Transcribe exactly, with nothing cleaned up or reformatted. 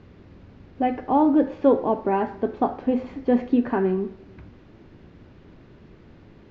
like all good soap operas the plot twists just keep coming